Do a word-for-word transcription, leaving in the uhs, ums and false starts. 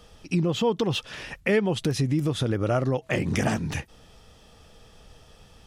y nosotros hemos decidido celebrarlo en grande.